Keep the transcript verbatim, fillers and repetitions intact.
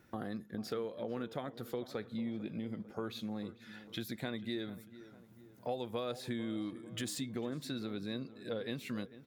And so I want to talk to folks like you that knew him personally, just to kind of give all of us who just see glimpses of his in, uh, instrument